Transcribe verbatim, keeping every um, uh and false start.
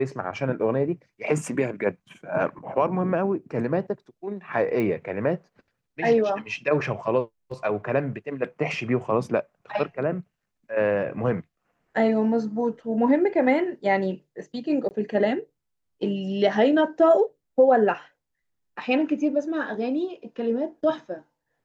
يسمع عشان الاغنيه دي يحس بيها بجد. فحوار مهم قوي كلماتك تكون حقيقيه، كلمات مش ايوه مش دوشه وخلاص، او كلام بتملى بتحشي بيه وخلاص، لا تختار كلام آه مهم. ايوه مظبوط. ومهم كمان يعني speaking of الكلام اللي هينطقه هو اللحن. احيانا كتير بسمع اغاني الكلمات تحفه